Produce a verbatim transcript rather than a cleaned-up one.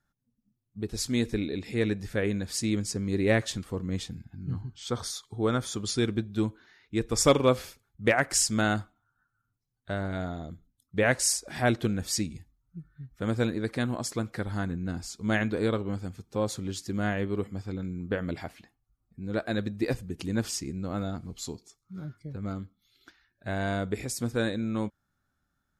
بتسمية الحيل الدفاعية النفسية بنسميه رياكشن فورميشن، إنه الشخص هو نفسه بصير بده يتصرف بعكس ما آه بعكس حالته النفسية. فمثلا إذا كان هو أصلا كرهان الناس وما عنده أي رغبة مثلا في التواصل الاجتماعي، بيروح مثلا بيعمل حفلة إنه لا أنا بدي أثبت لنفسي إنه أنا مبسوط. أوكي. تمام. آه بحس مثلا إنه